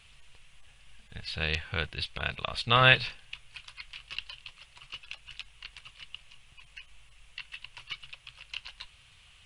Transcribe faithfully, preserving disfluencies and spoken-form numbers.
Let's say heard this band last night.